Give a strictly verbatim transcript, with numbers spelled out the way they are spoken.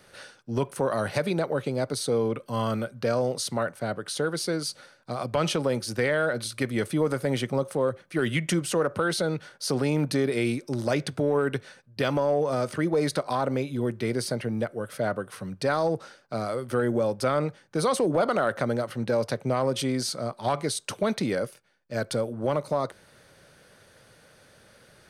Look for our heavy networking episode on Dell Smart Fabric Services. Uh, a bunch of links there. I'll just give you a few other things you can look for. If you're a YouTube sort of person, Salim did a Lightboard demo, uh, three ways to automate your data center network fabric from Dell. Uh, very well done. There's also a webinar coming up from Dell Technologies, uh, August twentieth at uh, one o'clock.